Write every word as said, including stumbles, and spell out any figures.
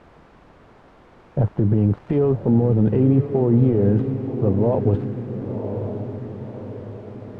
After being sealed for more than eighty-four years, the vault was